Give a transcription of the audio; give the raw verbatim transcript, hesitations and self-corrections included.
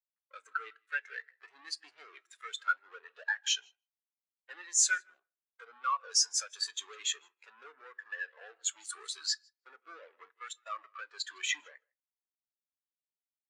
of the great Frederick that he misbehaved the first time he went into action, and it is certain that a novice in such a situation can no more command all his resources than a boy when first bound apprentice to a shoemaker.